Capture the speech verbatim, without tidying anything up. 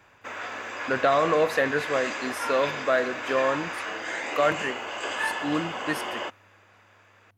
The Town of Sandersville is served by the Johns County School District.